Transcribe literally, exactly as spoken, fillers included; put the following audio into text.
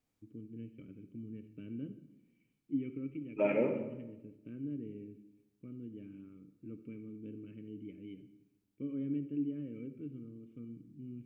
un punto en el que va a ser como un estándar. Y yo creo que ya claro. cuando estamos en ese estándar es cuando ya lo podemos ver más en el día a día. Pues obviamente el día de hoy pues uno son